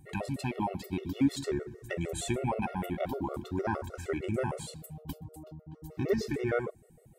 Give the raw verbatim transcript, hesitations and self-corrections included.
As you take on to get used to, and you'll soon wonder how you ever worked without a three D mouse. In this video,